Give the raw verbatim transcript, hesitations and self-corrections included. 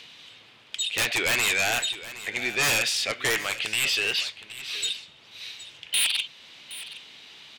Can't do any of that. I can do this, upgrade my kinesis.